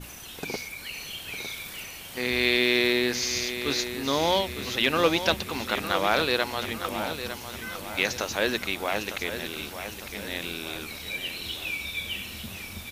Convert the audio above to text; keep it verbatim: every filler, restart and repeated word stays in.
Eh, pues no, pues, o sea, yo no lo vi tanto como carnaval, era más bien como fiesta, ¿sabes? De que igual, de que en el, en el